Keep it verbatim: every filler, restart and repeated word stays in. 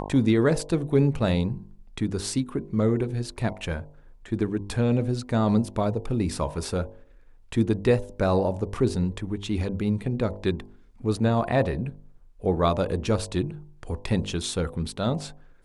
To the arrest of Gwynplaine, to the secret mode of his capture, to the return of his garments by the police officer, to the death bell of the prison to which he had been conducted, was now added, or rather adjusted, portentous circumstance,